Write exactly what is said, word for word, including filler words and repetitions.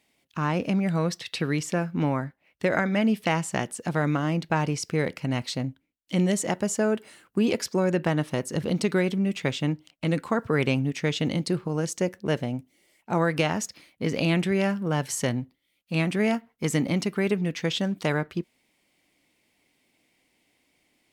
I am your host, Teresa Moore. There are many facets of our mind-body-spirit connection. In this episode, we explore the benefits of integrative nutrition and incorporating nutrition into holistic living. Our guest is Andrea Levson. Andrea is an integrative nutrition therapy